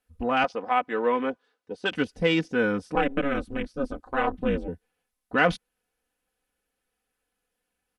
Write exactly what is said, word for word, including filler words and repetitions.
blast of hoppy aroma. The citrus taste and slight bitterness makes this a crowd pleaser. Grab